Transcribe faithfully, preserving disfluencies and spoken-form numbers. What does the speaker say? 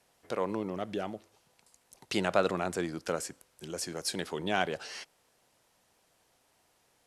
però noi non abbiamo piena padronanza di tutta la, la situazione fognaria.